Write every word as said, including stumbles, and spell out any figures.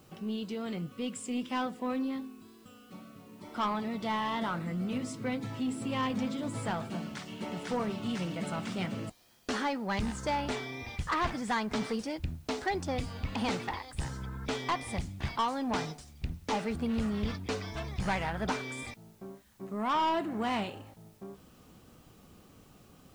Me doing in Big City, California? Calling her dad on her new Sprint P C I digital cell phone before he even gets off campus. By Wednesday, I have the design completed, printed, and faxed. Epson, all in one. Everything you need, right out of the box. Broadway.